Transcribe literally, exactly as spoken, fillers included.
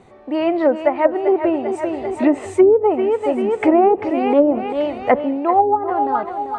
The angels, the heavenly beings, receiving this great name that no one on earth